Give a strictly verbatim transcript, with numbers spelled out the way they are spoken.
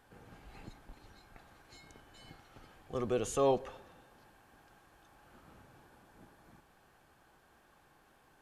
A little bit of soap.